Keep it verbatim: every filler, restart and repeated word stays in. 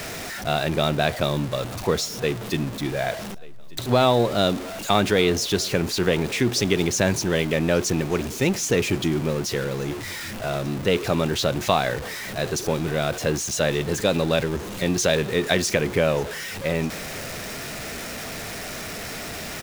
uh, and gone back home, but of course they didn't do that. While uh, Andre is just kind of surveying the troops and getting a sense and writing down notes into what he thinks they should do militarily, um, they come under sudden fire. At this point, Murat has decided, has gotten the letter and decided, I just got to go. And